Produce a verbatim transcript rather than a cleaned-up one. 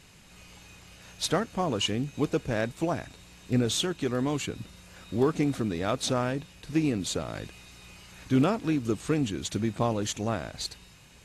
Start polishing with the pad flat, in a circular motion, working from the outside to the inside. Do not leave the fringes to be polished last.